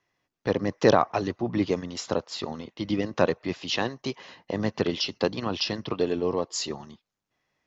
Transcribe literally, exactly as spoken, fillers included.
Permetterà alle pubbliche amministrazioni di diventare più efficienti e mettere il cittadino al centro delle loro azioni.